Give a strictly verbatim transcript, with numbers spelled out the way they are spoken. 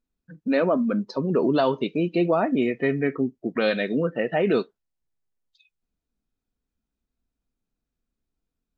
Nếu mà mình sống đủ lâu thì cái cái quái gì trên, trên cuộc cuộc đời này cũng có thể thấy được.